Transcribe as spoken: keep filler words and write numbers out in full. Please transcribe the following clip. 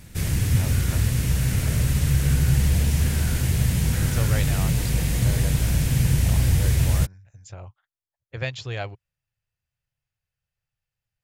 So right now I'm just getting very, uh, very foreign, and so eventually I would